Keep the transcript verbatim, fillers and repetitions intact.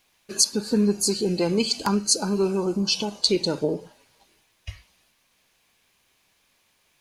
Sitz befindet sich in der nicht amtsangehörigen Stadt Teterow.